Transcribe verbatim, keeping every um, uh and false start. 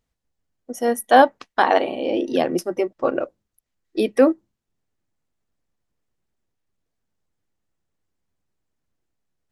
O sea, está padre y al mismo tiempo no. ¿Y tú?